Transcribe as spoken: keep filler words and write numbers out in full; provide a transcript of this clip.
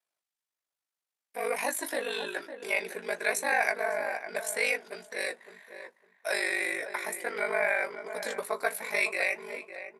فبحس في ال... يعني في المدرسة أنا نفسيا كنت آه، حاسة إن أنا ما كنتش بفكر في حاجة يعني.